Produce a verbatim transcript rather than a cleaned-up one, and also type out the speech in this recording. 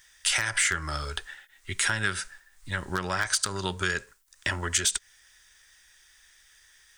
capture mode. You kind of, you know, relaxed a little bit and we're just